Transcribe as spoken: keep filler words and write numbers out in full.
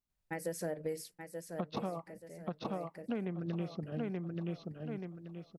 as a service as a service अच्छा provide करते हैं अच्छा प्रोवाइड करते नहीं नहीं हैं मैंने नहीं सुना है नहीं नहीं मैंने नहीं सुना है नहीं नहीं मैंने नहीं सुना